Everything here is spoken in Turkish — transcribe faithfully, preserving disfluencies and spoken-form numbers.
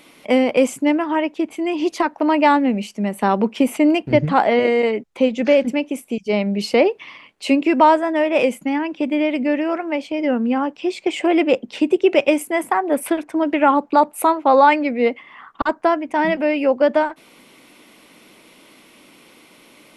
Eee, esneme hareketini hiç aklıma gelmemişti mesela. Bu Hı kesinlikle hı. ta eee, tecrübe etmek isteyeceğim bir şey. Çünkü bazen öyle esneyen kedileri görüyorum ve şey diyorum ya keşke şöyle bir kedi gibi esnesem de sırtımı bir rahatlatsam falan gibi. Hatta bir tane böyle yogada